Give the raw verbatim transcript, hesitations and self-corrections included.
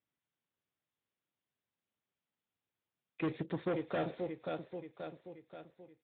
Que se tu for ficar, for ficar, for ficar, for ficar, for ficar.